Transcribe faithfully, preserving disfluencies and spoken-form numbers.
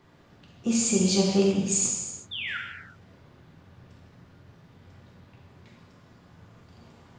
e seja feliz.